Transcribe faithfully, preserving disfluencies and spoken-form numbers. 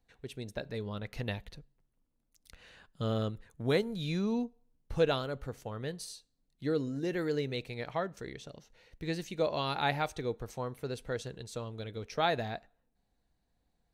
which means that they want to connect. Um, when you put on a performance, you're literally making it hard for yourself. Because if you go, oh, I have to go perform for this person, and so I'm going to go try that,